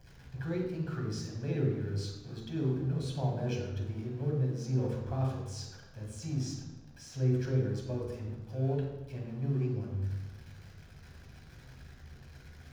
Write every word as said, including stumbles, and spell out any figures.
The great increase in later years was due in no small measure to the inordinate zeal for profits that seized slave traders both in Old and in New England.